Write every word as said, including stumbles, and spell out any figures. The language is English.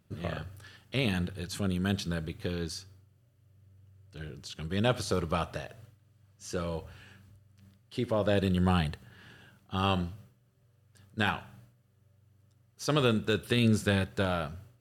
Yeah. And it's funny you mentioned that because there's going to be an episode about that. So keep all that in your mind. Um, now, some of the, the things that uh,